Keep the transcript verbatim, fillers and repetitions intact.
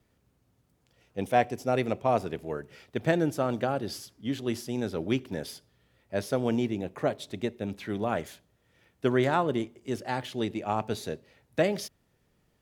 In fact, it's not even a positive word. Dependence on God is usually seen as a weakness, as someone needing a crutch to get them through life. The reality is actually the opposite. Thanks